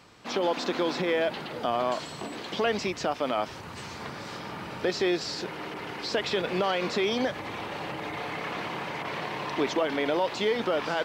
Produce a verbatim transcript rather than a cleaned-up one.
Natural obstacles here are plenty tough enough. This is section nineteen, which won't mean a lot to you, but that